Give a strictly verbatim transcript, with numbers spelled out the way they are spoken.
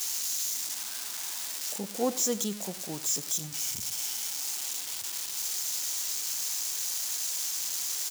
Кукуцики, кукуцики.